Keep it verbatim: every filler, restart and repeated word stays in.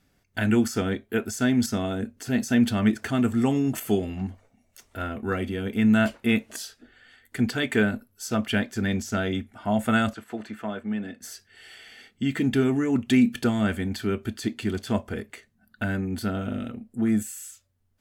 And also, at the same side, same time, it's kind of long-form uh, radio in that it can take a subject and in, say, half an hour to forty-five minutes, you can do a real deep dive into a particular topic. And uh, with